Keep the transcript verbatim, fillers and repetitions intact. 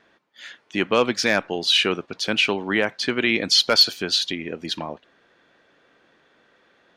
The above examples show the potential reactivity and specificity of these molecules.